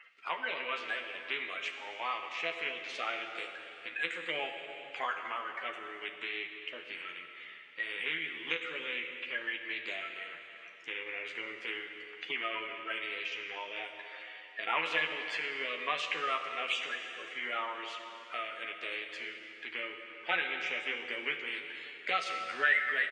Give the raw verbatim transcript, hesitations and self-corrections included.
I really wasn't able to do much for a while, but Sheffield decided that an integral part of my recovery would be turkey hunting. And he literally carried me down there, you know, when I was going through chemo and radiation and all that. And I was able to uh, muster up enough strength for a few hours uh, in a day to, to go hunting in Sheffield, go with me. Got some great, great